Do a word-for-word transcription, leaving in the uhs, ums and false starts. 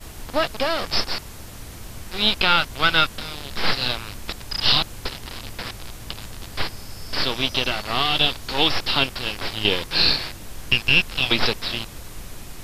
What ghosts? We got one of those, um, hot... So we get a lot of ghost hunters here. It's always a treat.